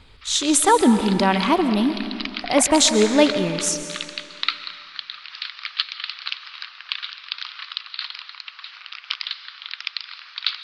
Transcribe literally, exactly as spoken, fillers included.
She seldom came down ahead of me, especially of late years.